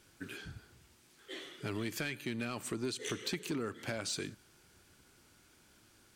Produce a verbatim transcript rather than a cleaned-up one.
And we thank you now for this particular passage.